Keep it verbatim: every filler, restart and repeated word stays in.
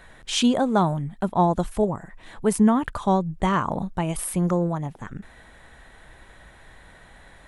She alone, of all the four, was not called thou by a single one of them.